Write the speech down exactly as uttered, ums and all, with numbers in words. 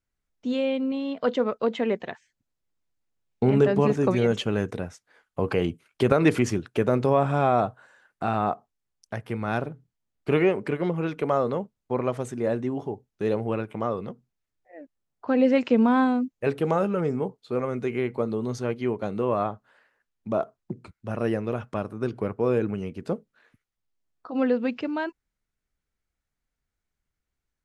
Tiene ocho, ocho letras. Un Entonces deporte y tiene comienza. ocho letras. Ok. ¿Qué tan difícil? ¿Qué tanto vas a, a, a quemar? Creo que, creo que mejor el quemado, ¿no? Por la facilidad del dibujo. Deberíamos jugar al quemado, ¿no? ¿Cuál es el quemado? El quemado es lo mismo, solamente que cuando uno se va equivocando va, va, va rayando las partes del cuerpo del muñequito. ¿Cómo los voy quemando?